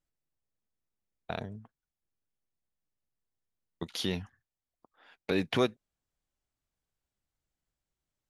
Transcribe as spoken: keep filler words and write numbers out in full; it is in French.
Ah, ok. Bah, et toi,